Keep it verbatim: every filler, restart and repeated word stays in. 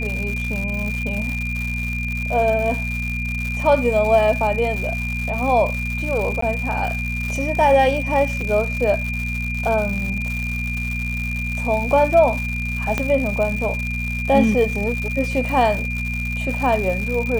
名义挺挺呃超级能为爱发电的。然后据我观察，其实大家一开始都是嗯从观众还是变成观众，但是只是不是去看、嗯、去看原著或者